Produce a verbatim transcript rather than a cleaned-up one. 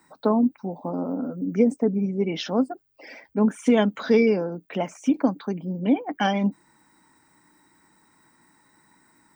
important pour, heu, bien stabiliser les choses. Donc c'est un prêt, heu, «classique» entre guillemets à int